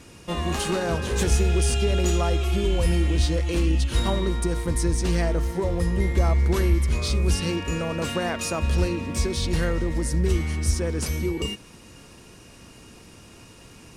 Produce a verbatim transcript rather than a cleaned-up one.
Uncle Drill, since he was skinny like you when he was your age. Only difference is he had a fro and you got braids. She was hating on the raps I played until she heard it was me. Said it's beautiful.